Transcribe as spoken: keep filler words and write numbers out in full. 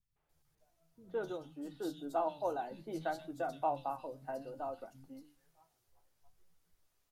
这种局势直到后来第三次战爆发后才得到转机。